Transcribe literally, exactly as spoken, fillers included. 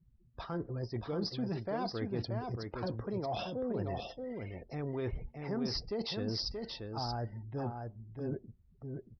Pun as it goes through the fabric, it's, fabric, it's, it's putting it's a hole in, hole in it. And with and hem with stitches, hem stitches uh, the, uh, the, the